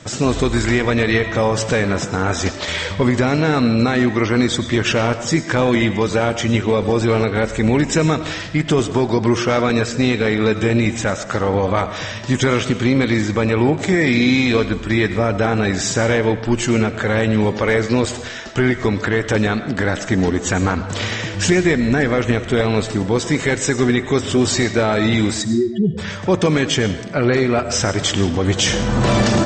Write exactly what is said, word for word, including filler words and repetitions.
Opasnost od izlijevanja rijeka ostaje na snazi. Ovih dana najugroženiji su pješaci kao i vozači njihova vozila na gradskim ulicama i to zbog obrušavanja snijega i ledenica s krovova. Jučerašnji primjer iz Banja Luke i od prije dva dana iz Sarajeva upućuju na krajnju opreznost prilikom kretanja gradskim ulicama. Slijede najvažnije aktualnosti u Bosni i Hercegovini, kod susjeda i u svijetu. O tome će Lejla Sarić-Ljubović.